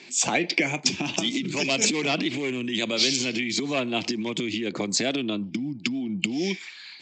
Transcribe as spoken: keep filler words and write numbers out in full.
Zeit gehabt haben. Die Information hatte ich wohl noch nicht, aber wenn es natürlich so war, nach dem Motto hier Konzert und dann du, du und du,